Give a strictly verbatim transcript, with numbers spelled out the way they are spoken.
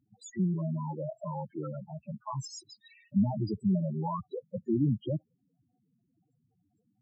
streamline all that, follow through on back-end processes. And that was the thing that unlocked it. But they didn't get